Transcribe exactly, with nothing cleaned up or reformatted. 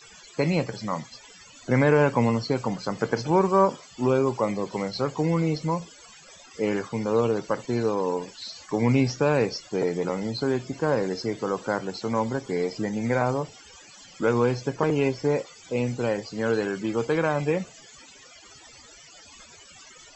tenía tres nombres. Primero era conocido como San Petersburgo, luego cuando comenzó el comunismo, el fundador del partido comunista este, de la Unión Soviética decide colocarle su nombre, que es Leningrado. Luego este fallece, entra el señor del bigote grande,